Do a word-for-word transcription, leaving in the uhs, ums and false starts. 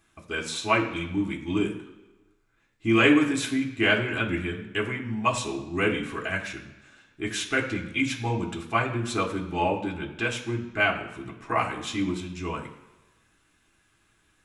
of that slightly moving lid. He lay with his feet gathered under him, every muscle ready for action, expecting each moment to find himself involved in a desperate battle for the prize he was enjoying.